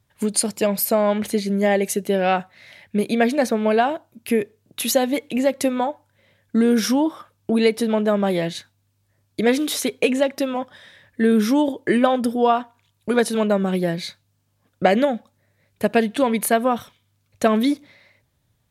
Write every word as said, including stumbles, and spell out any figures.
vous sortez ensemble, c'est génial, et cetera. Mais imagine à ce moment-là que tu savais exactement le jour où il allait te demander en mariage. Imagine, tu sais exactement le jour, l'endroit où il va te demander en mariage. Bah non, t'as pas du tout envie de savoir. T'as envie